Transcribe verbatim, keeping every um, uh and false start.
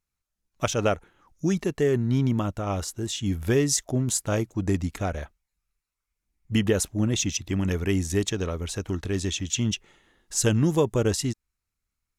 Așadar, uită-te în inima ta astăzi și vezi cum stai cu dedicarea. Biblia spune, și citim în Evrei zece, de la versetul treizeci și cinci, să nu vă părăsiți